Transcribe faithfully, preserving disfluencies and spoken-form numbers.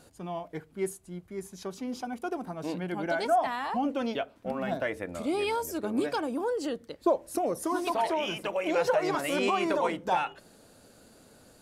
その エフピーエス、ティーピーエス 初心者の人でも楽しめるぐらいの、うん、本当にいやオンライン対戦なプレイヤー数がにからよんじゅうってそうそうそういう特徴です。いいとこ言いました今ね。いいとこ言った。